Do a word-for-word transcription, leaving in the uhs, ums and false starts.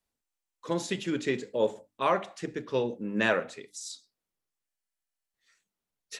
constituted of archetypical narratives